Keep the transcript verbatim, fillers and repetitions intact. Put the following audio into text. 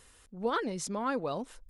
One is my wealth.